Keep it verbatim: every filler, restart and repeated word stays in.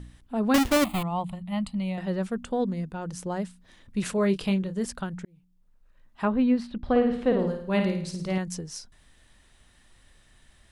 I went over all that Antonio had ever told me about his life before he came to this country. How he used to play the fiddle at weddings and dances.